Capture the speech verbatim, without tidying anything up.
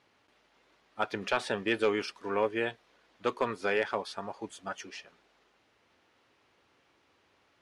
A tymczasem wiedzą już królowie, dokąd zajechał samochód z Maciusiem.